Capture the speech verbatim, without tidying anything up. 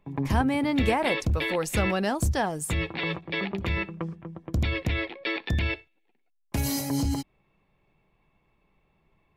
Come in and get it before someone else does.